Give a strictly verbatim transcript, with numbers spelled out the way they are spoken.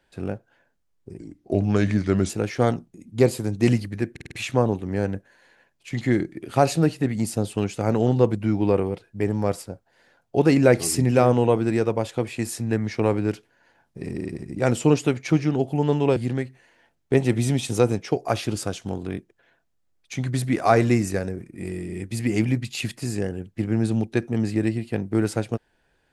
Mesela e, onunla ilgili de mesela şu an gerçekten deli gibi de pişman oldum yani. Çünkü karşımdaki de bir insan sonuçta. Hani onun da bir duyguları var. Benim varsa. O da illaki Tabii sinirli ki. an olabilir ya da başka bir şey sinirlenmiş olabilir. Ee, yani sonuçta bir çocuğun okulundan dolayı girmek bence bizim için zaten çok aşırı saçma oldu. Çünkü biz bir aileyiz yani. Ee, biz bir evli bir çiftiz yani. Birbirimizi mutlu etmemiz gerekirken böyle saçma